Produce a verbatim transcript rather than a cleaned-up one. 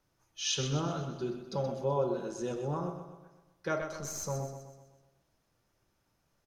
Chemin de Tanvol, zéro un, quatre cents.